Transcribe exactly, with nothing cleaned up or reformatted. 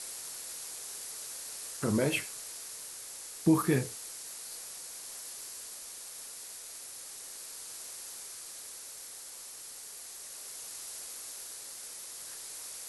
Para México? Por quê?